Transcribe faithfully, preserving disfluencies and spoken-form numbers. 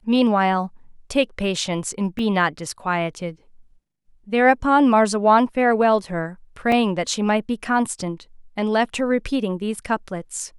Meanwhile, take patience and be not disquieted." Thereupon Marzawan farewelled her, praying that she might be constant, and left her repeating these couplets.